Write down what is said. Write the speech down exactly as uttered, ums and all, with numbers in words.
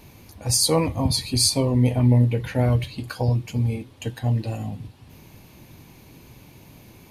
As soon as he saw me among the crowd he called to me to come down.